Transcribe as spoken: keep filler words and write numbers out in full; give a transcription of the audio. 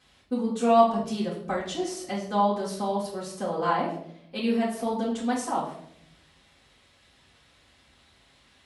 We will draw up a deed of purchase as though the souls were still alive and you had sold them to myself.